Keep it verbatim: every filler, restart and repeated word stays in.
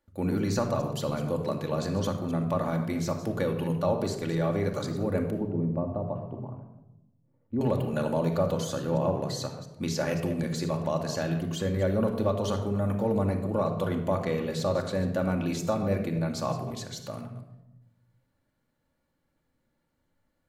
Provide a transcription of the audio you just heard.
Kun yli sata Uppsalan gotlantilaisen osakunnan parhaimpiinsa pukeutunutta opiskelijaa virtasi vuoden puhutuimpaan tapahtumaan. Juhlatunnelma oli katossa jo aulassa, missä he tungeksivat vaatesäilytykseen ja jonottivat osakunnan kolmannen kuraattorin pakeille saadakseen tämän listan merkinnän saapumisestaan.